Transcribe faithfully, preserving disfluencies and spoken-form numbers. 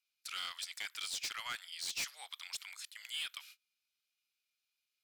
возникает разочарование. Из-за чего? Потому что мы хотим не это.